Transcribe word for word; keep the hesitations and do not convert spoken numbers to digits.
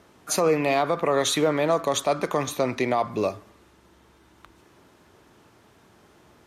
S'alineava progressivament al costat de Constantinoble.